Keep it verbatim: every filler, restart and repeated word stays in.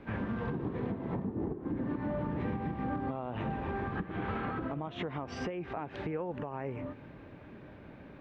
Uh, I'm not sure how safe I feel by